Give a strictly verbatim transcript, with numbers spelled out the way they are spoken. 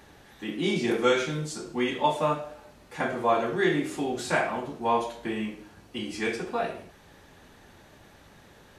The easier versions that we offer can provide a really full sound whilst being easier to play.